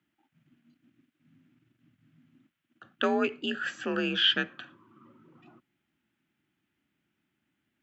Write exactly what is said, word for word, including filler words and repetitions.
Кто их слышит?